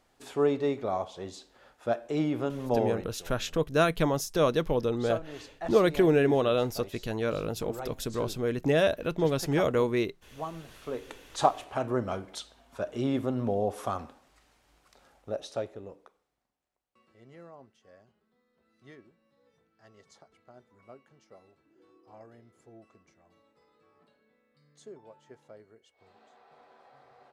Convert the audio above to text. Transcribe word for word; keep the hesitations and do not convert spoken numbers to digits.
three D glasses for even more. Mjölnbergs Trash Talk. Där kan man stödja podden med några kronor i månaden så att vi kan göra den så ofta och så bra som möjligt. Ni är rätt många som gör det och vi... One flick touchpad remote for even more fun. Let's take a look. In your armchair, you and your touchpad remote control are in full control to watch your favorite sport.